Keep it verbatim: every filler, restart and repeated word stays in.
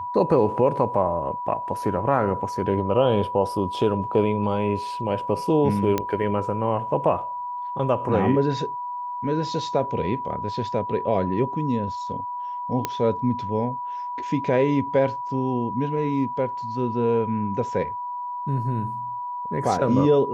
Estou pelo Porto, opá, pá, posso ir a Braga, posso ir a Guimarães, posso descer um bocadinho mais, mais para sul, subir um Hum. bocadinho mais a norte, opá, andar por Não, aí. mas essa, mas deixa estar por aí, pá, deixa estar por aí. Olha, eu conheço um restaurante muito bom que fica aí perto, mesmo aí perto de- de- da Sé. Uhum. Como é que se Pá, e chama? ele